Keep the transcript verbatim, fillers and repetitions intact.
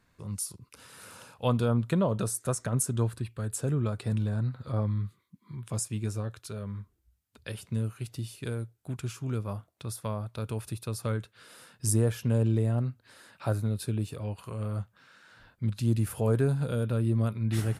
und so. Und ähm, genau, das, das Ganze durfte ich bei Cellular kennenlernen, ähm, was wie gesagt ähm, echt eine richtig äh, gute Schule war. Das war, da durfte ich das halt sehr schnell lernen. Hatte natürlich auch äh, mit dir die Freude, äh, da jemanden direkt